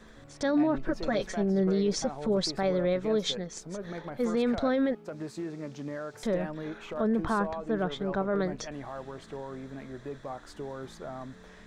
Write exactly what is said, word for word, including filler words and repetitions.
Still more perplexing than the use of force by the revolutionists is the employment too on the part of the Russian government. Any hardware store, even at your big box stores, um,